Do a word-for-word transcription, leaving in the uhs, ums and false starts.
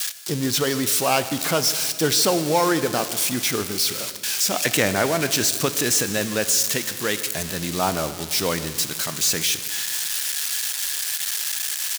in the Israeli flag because they're so worried about the future of Israel. So again, I want to just put this and then let's take a break and then Ilana will join into the conversation.